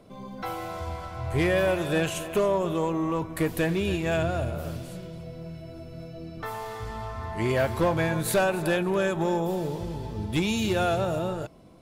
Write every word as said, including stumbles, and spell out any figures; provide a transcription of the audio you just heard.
Pierdes todo lo que tenías y a comenzar de nuevo día.